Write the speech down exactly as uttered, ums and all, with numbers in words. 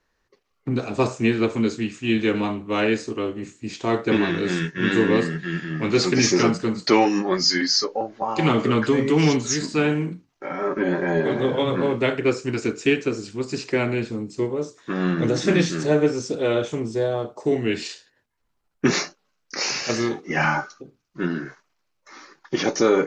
Und das Faszinierte davon ist, wie viel der Mann weiß oder wie, wie stark der Mann ist Mm, und sowas. mm, mm, Und mm. das So ein finde ich bisschen so ganz, ganz, dumm und süß. So, oh wow, genau, genau, du, dumm wirklich? und süß So, sein. ja, ja, ja, Oh, ja, ja. oh, oh, Mm, danke, dass du mir das erzählt hast, das wusste ich gar nicht und sowas. Und das finde mm, ich mm, teilweise äh, schon sehr komisch. mm. Also, Ja. Mm. Ich hatte,